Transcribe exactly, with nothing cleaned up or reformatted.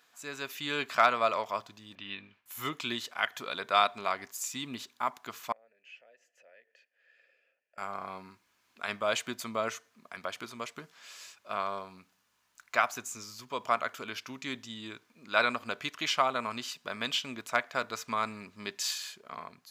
sehr, sehr viel, gerade weil auch, auch die, die wirklich aktuelle Datenlage ziemlich abgefahrenen Scheiß zeigt. Ähm, ein Beispiel zum Beispiel, ein Beispiel zum Beispiel, ähm, gab es jetzt eine super brandaktuelle Studie, die leider noch in der Petrischale, noch nicht beim Menschen gezeigt hat, dass man mit ähm,